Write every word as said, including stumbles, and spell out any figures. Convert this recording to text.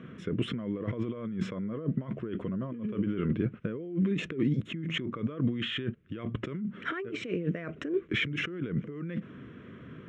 Bu sınavlara hazırlanan insanlara makroekonomi anlatabilirim diye. E, o işte iki üç yıl kadar bu işi yaptım. Hangi e, şehirde yaptın? Şimdi şöyle örnek